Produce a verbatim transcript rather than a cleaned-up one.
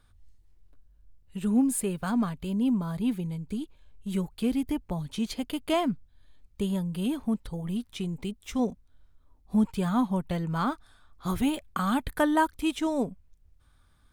Room સેવા માટેની મારી વિનંતી યોગ્ય રીતે પહોંચી છે કે કેમ તે અંગે હું થોડી ચિંતિત છું. હું ત્યાં હોટલમાં હવે આઠ કલાકથી છું.